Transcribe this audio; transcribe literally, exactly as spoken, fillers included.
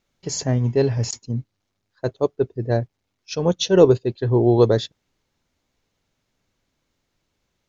که سنگدل هستین. خطاب به پدر: شما چرا به فکر حقوق بشر